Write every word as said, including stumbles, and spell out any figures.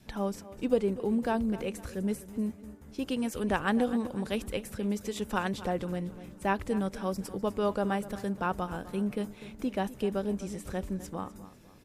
über den Umgang mit Extremisten. Hier ging es unter anderem um rechtsextremistische Veranstaltungen, sagte Nordhausens Oberbürgermeisterin Barbara Rinke, die Gastgeberin dieses Treffens war.